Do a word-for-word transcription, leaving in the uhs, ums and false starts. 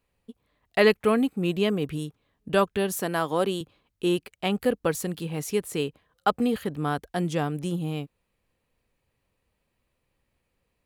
Electronic media میں بھی doctor ثناء غوری ایک اینکر پرسن کی حیثیت سے اپنی خدمات انجام دی ہیں ۔